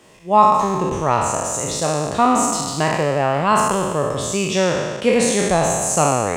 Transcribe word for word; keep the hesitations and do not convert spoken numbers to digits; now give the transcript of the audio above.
Walk through the process. If someone comes to Temecula Valley Hospital for a procedure, give us your best summary.